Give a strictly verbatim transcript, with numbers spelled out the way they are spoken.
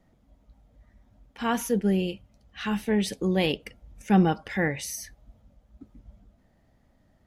Possibly Hafr's lake from a purse.